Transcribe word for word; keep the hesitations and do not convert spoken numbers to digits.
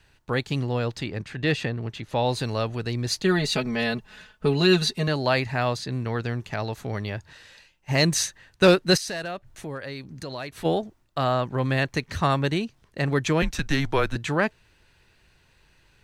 breaking loyalty and tradition when she falls in love with a mysterious young man who lives in a lighthouse in Northern California. Hence the the setup for a delightful uh, romantic comedy. And we're joined today by the director